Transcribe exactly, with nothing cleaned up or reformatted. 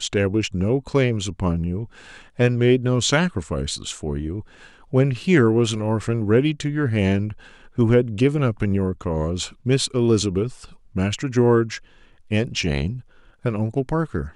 established no claims upon you, and made no sacrifices for you, when here was an orphan ready to your hand, who had given up in your cause Miss Elizabeth, Master George, Aunt Jane, and Uncle Parker.